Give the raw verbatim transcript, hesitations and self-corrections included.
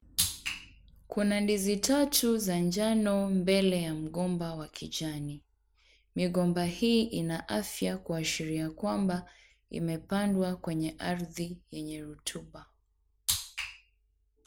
Kuna ndizi tatu za njano mbele ya mgomba wa kijani. Migomba hii ina afya kuashiria kwamba imepandwa kwenye ardhi yenye rutuba.